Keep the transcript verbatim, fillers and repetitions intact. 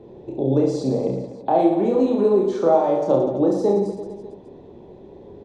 listening. I really, really try to listen